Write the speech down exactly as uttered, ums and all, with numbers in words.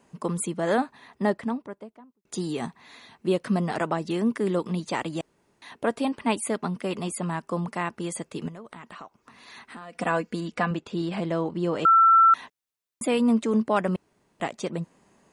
គុំស៊ីវិលនៅក្នុងប្រទេសកម្ពុជាវាគ្មិនរបស់យើងគឺលោកនីចរិយាប្រធានផ្នែកស៊ើបអង្កេតនៃសមាគមការពារសិទ្ធិមនុស្សអាតហុកហើយក្រោយពីកម្មវិធី Hello វី អូ เอ ផ្សេងនឹងជូនព័ត៌មានប្រជាតិបញ្